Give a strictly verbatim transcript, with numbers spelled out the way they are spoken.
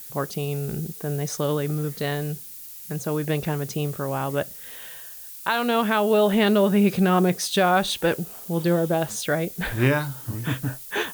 fourteen, and then they slowly moved in. And so we've been kind of a team for a while, but I don't know how we'll handle the economics, Josh, but we'll do our best, right? Yeah.